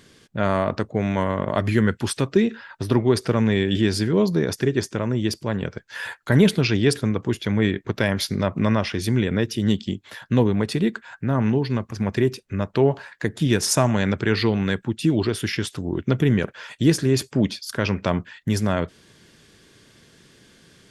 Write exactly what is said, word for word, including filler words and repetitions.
э, таком э, объеме пустоты, с другой стороны есть звезды, а с третьей стороны есть планеты. Конечно же, если, допустим, мы пытаемся на, на нашей Земле найти некий новый материк, нам нужно посмотреть на то, какие самые напряженные пути уже существуют. Например, если есть путь, скажем, там, не знаю,